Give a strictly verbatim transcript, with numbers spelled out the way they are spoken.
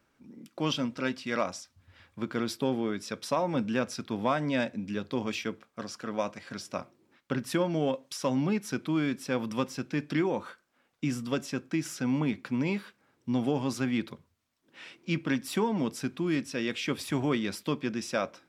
кожен третій раз використовуються псалми для цитування, для того, щоб розкривати Христа. При цьому псалми цитуються в двадцяти трьох із двадцяти семи книг Нового Завіту. І при цьому цитується, якщо всього є сто п'ятдесят